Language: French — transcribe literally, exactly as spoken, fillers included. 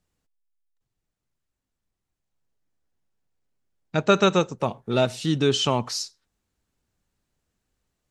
Attends, attends, attends, attends. La fille de Shanks.